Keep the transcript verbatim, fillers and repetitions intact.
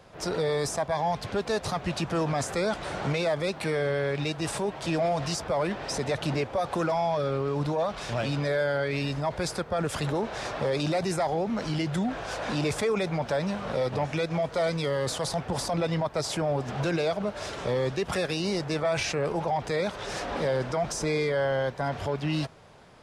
Euh, s'apparente peut-être un petit peu au Master, mais avec euh, les défauts qui ont disparu, c'est-à-dire qu'il n'est pas collant euh, au doigt, ouais. il, ne, il n'empeste pas le frigo, euh, il a des arômes, il est doux, il est fait au lait de montagne, euh, donc lait de montagne, euh, soixante pour cent de l'alimentation de l'herbe, euh, des prairies et des vaches euh, au grand air, euh, donc c'est euh, un produit